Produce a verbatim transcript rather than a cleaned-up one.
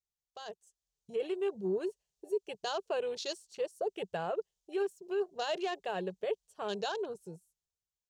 پژھ ییٚلہ مےٚ بوٗز ز کتاب فروشس چھےٚ سۄ کتاب یۄس بہٕ واریاہ کالہٕ پیٹھٕ ژھانٛڈان اوسُس۔